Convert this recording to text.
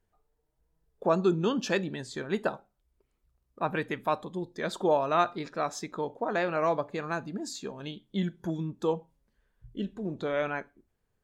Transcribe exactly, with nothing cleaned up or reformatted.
quando non c'è dimensionalità. Avrete fatto tutti a scuola il classico: qual è una roba che non ha dimensioni? Il punto. Il punto è una